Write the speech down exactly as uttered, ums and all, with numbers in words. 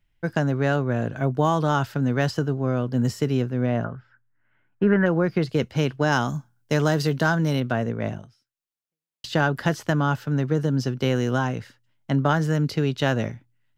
work on the railroad are walled off from the rest of the world in the city of the rails. Even though workers get paid well, their lives are dominated by the rails. This job cuts them off from the rhythms of daily life and bonds them to each other,